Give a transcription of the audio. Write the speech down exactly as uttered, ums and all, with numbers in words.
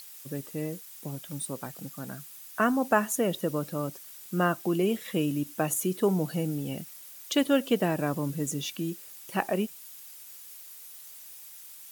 رابطه باهاتون صحبت میکنم. اما بحث ارتباطات مقوله خیلی بسیط و مهمیه. چطور که در روانپزشکی تعریف